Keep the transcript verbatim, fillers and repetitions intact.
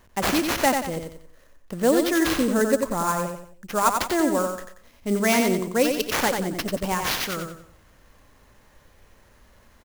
As he expected, the villagers who heard the cry dropped their work and ran in great excitement to the pasture.